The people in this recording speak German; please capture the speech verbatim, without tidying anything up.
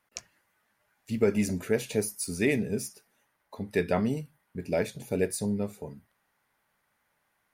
Wie bei diesem Crashtest zu sehen ist, kommt der Dummy mit leichten Verletzungen davon.